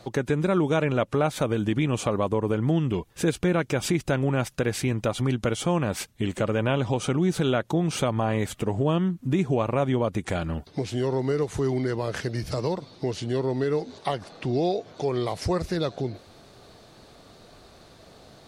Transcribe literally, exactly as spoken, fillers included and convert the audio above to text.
que tendrá lugar en la Plaza del Divino Salvador del Mundo. Se espera que asistan unas trescientas mil personas. El cardenal José Luis Lacunza Maestro Juan dijo a Radio Vaticano: Monseñor Romero fue un evangelizador. Monseñor Romero actuó con la fuerza y la